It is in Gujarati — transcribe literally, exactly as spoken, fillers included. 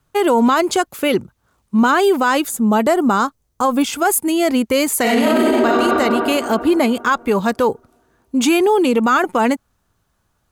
રોમાંચક ફિલ્મ 'માય વાઇફ્સ મર્ડર'માં અવિશ્વસનીય રીતે સંયોગી પતિ તરીકે અભિનય આપ્યો હતો, જેનું નિર્માણ પણ